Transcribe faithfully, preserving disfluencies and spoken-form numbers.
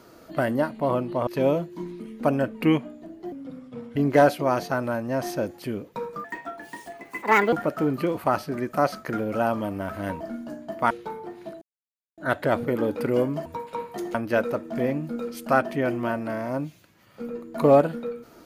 Banyak pohon-pohon hijau peneduh hingga suasananya sejuk. Rambut petunjuk fasilitas Gelora Manahan. Ada velodrome, panjat tebing, stadion Manahan, gor,